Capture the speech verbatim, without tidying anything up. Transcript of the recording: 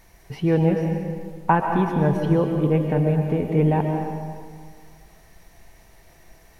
Atis nació directamente de la